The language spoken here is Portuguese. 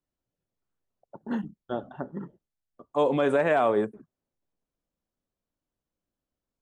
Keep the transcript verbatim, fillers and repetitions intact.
Oh, mas é real isso.